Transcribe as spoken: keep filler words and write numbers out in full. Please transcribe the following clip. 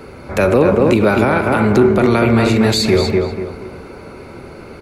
L'espectador divaga endut per la imaginació.